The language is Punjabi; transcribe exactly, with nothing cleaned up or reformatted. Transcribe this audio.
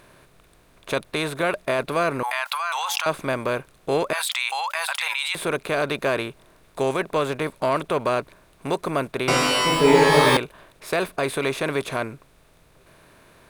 ਛੱਤੀਸਗੜ੍ਹ ਐਤਵਾਰ ਨੂੰ ਦੋ staff member O S D ਅਤੇ ਨਿੱਜੀ ਸੁਰੱਖਿਆ ਅਧਿਕਾਰੀ ਕੋਵਿਡ ਪੌਜ਼ਿਟਿਵ ਆਉਣ ਤੋਂ ਬਾਅਦ ਮੁੱਖ ਮੰਤਰੀ ਸੈਲਫ ਆਈਸੋਲੇਸ਼ਨ ਵਿੱਚ ਹਨ।